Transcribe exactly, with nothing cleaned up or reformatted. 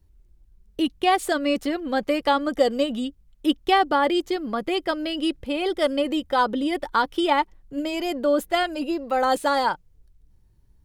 इक्कै समें च मते कम्म करने गी इक्कै बारी च मते कम्में गी फेल करने दी काबलियत आखियै मेरे दोस्तै मिगी बड़ा स्हाया।